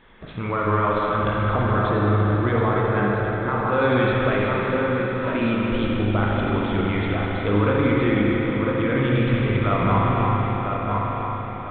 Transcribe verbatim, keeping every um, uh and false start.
and whatever else, and, and conferences and real life events, how those places feed people back towards your news stack. So whatever you do, whatever you only need to think about marketing.